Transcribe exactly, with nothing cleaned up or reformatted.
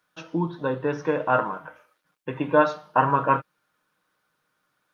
Utz daitezke armak, etikaz armak hartzea.